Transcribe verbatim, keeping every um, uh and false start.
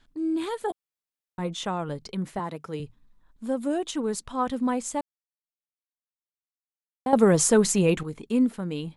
Never, cried Charlotte emphatically. The virtuous part of myself never associate with infamy.